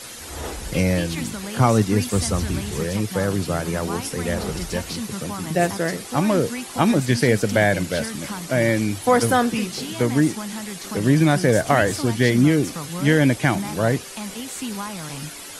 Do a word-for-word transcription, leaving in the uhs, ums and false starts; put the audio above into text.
And college is for some people. It ain't for everybody. I will say that, but it's definitely for some people. That's right. I'm gonna I'm gonna just say it's a bad investment. And for the, some people, the re, the reason I say that. All right, so Jane, you you're an accountant, right?